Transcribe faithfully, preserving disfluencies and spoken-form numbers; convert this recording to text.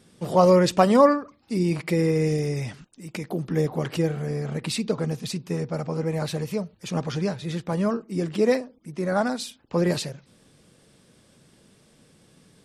Un jugador español y que, y que cumple cualquier requisito que necesite para poder venir a la selección. Es una posibilidad. Si es español y él quiere y tiene ganas, podría ser.